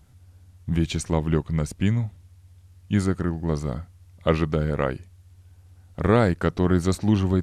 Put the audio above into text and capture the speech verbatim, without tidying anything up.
Вячеслав лег на спину и закрыл глаза, ожидая рай. Рай, который заслуживает